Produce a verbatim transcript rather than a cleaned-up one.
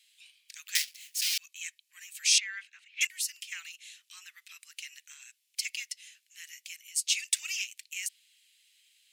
Okay, so, yep, running for sheriff of Henderson County on the Republican uh, ticket. That, again, is June twenty-eighth. Is